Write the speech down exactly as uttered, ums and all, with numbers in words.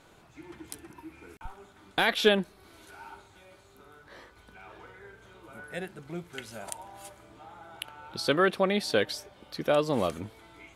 Action! Edit the bloopers out. December twenty-sixth, two thousand eleven.